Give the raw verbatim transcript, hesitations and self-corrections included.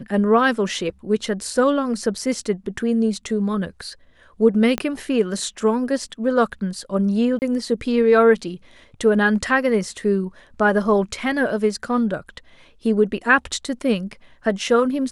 and rivalship which had so long subsisted between these two monarchs would make him feel the strongest reluctance on yielding the superiority to an antagonist who, by the whole tenor of his conduct, he would be apt to think had shown himself